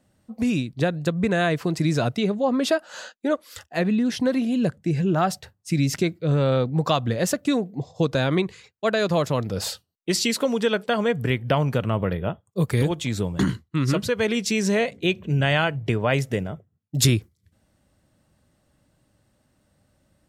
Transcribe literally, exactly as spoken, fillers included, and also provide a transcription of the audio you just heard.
भी जब जब भी नया आईफोन सीरीज आती है वो हमेशा यू नो एवोल्यूशनरी ही लगती है लास्ट सीरीज के uh, मुकाबले. ऐसा क्यों होता है? I mean what are your thoughts on this? इस चीज को मुझे लगता है हमें ब्रेक डाउन करना पड़ेगा okay. दो चीजों में. सबसे पहली चीज है एक नया डिवाइस देना. जी